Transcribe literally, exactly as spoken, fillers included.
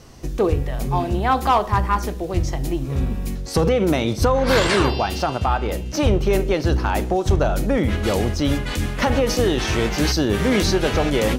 对的哦，你要告他，他是不会成立的。锁定每周六日晚上的八点，敬天电视台播出的《绿油精》，看电视学知识，律师的忠言。